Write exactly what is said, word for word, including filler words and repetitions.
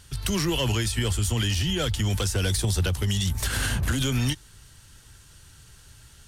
Toujours à Bressuire, ce sont les J A qui vont passer à l'action cet après-midi. Plus de